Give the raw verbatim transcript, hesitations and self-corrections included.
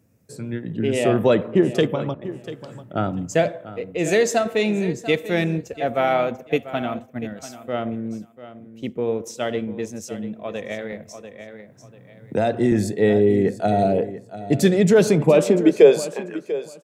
and you're, you're yeah. sort of like, here, yeah. take my money, here, take my money. Um, so um, is there something, is there something different, different about Bitcoin about entrepreneurs Bitcoin from, from people starting business in other areas? Other areas? That is a, uh, it's an interesting question because, because